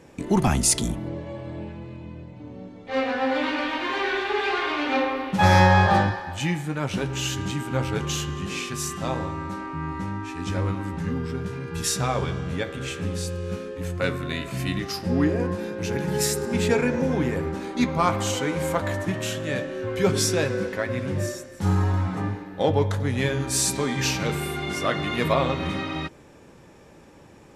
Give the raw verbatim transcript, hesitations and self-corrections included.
Urbański. Dziwna rzecz, dziwna rzecz dziś się stała. Siedziałem w biurze, pisałem jakiś list i w pewnej chwili czuję, że list mi się rymuje. I patrzę i faktycznie piosenka, nie list. Obok mnie stoi szef zagniewany.